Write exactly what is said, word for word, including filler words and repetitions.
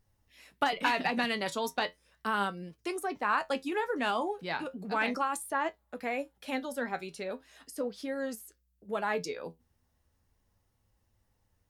But I, I meant initials, but um, things like that. Like, you never know. Yeah. Wine okay. glass set. Okay. Candles are heavy too. So here's what I do.